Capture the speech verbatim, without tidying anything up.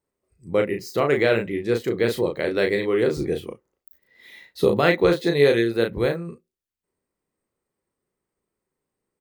But it's not a guarantee, it's just your guesswork, as like anybody else's guesswork. So my question here is that when